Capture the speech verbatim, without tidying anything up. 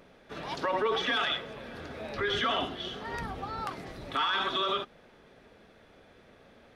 From Brooks County, Chris Jones. Time was eleven.